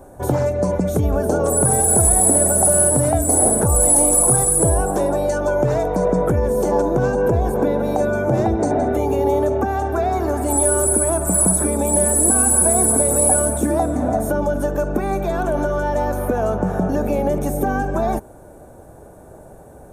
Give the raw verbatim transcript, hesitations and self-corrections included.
She was a bad bad, nevertheless. Calling it quits now, baby, I'm a wreck. Crashed at my place, baby, you're a wreck. Thinking in a bad way, losing your grip. Screaming at my face, baby, don't trip. Someone took a peek, I don't know how that felt. Looking at you sideways.